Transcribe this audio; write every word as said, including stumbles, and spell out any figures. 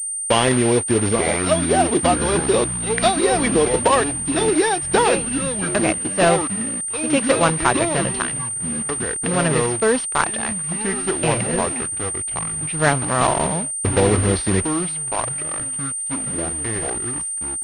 Buying the oil field is on. Oh yeah, we bought the oil field. Oh yeah, we built the park. Oh yeah, it's done. Okay, so he takes it one project at a time. Okay. And one of his first projects he takes it one is project at a time. Drum roll. The Baldwin Hills Scenic First project is